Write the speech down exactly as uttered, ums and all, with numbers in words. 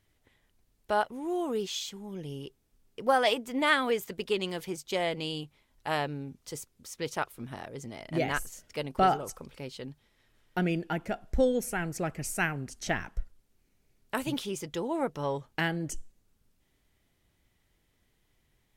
But Rory, surely... Well, it now is the beginning of his journey um, to sp- split up from her, isn't it? And yes, that's going to cause but, a lot of complication. I mean, I ca- Paul sounds like a sound chap. I think he's adorable. And